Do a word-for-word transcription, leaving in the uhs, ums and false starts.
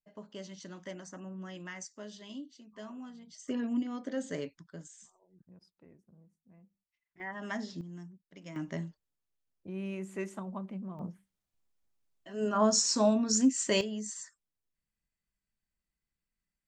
porque a gente não tem nossa mamãe mais com a gente, então a gente se reúne em outras épocas. Ai, meus pêsames, né? Ah, imagina, obrigada. E vocês são quantos irmãos? Nós somos em seis.